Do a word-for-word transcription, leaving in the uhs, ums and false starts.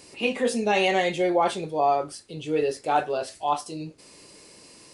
Hey, Chris and Diana, I enjoy watching the vlogs. Enjoy this. God bless. Austin.